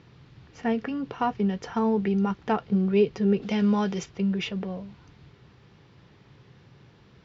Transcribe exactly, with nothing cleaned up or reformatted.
cycling paths in the town will be marked out in red to make them more distinguishable